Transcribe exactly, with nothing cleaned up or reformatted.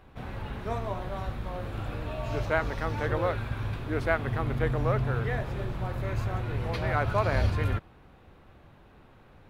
No, no, I don't have a car. Just happened to come take a look? You just happened to come to take a look? Or? Yes, it's my first Sunday. Well, me, I thought I hadn't seen you.